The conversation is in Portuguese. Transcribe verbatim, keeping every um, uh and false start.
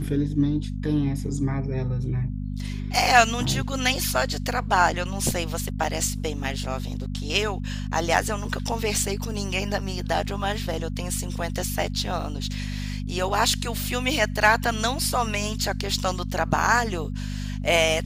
Infelizmente tem essas mazelas, né. É, eu não Mas digo nem só de trabalho, eu não sei, você parece bem mais jovem do que eu. Aliás, eu nunca conversei com ninguém da minha idade ou mais velho, eu tenho cinquenta e sete anos. E eu acho que o filme retrata não somente a questão do trabalho, eh